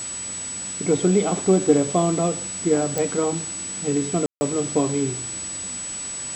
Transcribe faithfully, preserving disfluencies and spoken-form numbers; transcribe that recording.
It was only afterwards that I found out their background, and it's not a problem for me.